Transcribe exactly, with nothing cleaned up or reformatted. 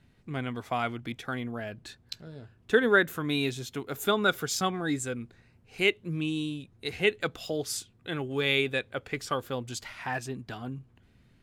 my number five would be Turning Red. Oh, yeah. Turning Red for me is just a, a film that for some reason hit me, it hit a pulse in a way that a Pixar film just hasn't done.